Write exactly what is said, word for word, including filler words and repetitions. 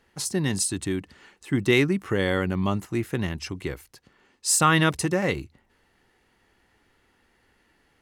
Boston Institute through daily prayer and a monthly financial gift. Sign up today